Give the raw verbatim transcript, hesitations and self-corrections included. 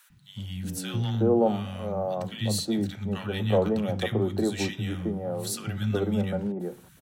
И в целом, в целом открылись некоторые направления, которые требуют изучения в современном мире.